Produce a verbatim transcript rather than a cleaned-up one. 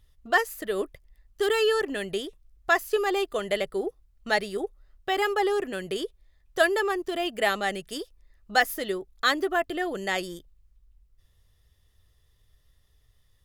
Bus route Thuraiyur నుండి పచ్చిమలై కొండలకు మరియు పెరంబలూర్ నుండి తొండమన్తురై గ్రామానికి బస్సులు అందుబాటులో ఉన్నాయి.